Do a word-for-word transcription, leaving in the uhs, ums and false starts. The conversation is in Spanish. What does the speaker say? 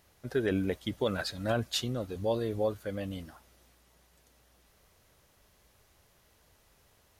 Es integrante del equipo nacional chino de voleibol femenino.